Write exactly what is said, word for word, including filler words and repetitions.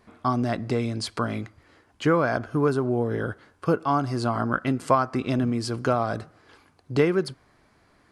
On that day in spring, Joab, who was a warrior, put on his armor and fought the enemies of God. David's